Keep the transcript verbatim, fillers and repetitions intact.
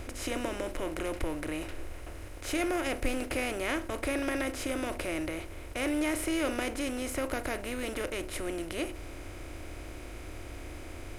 chiemo mopogre opogre. Chiemo e piny Kenya ok en mana chiemo kende, en nyasi yo ma ji nyiso kaka giwinjo e chunygi